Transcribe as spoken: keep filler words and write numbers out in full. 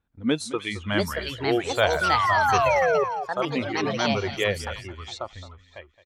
In the midst of these memories, all sad, something he remembered again that he was suffering with hate.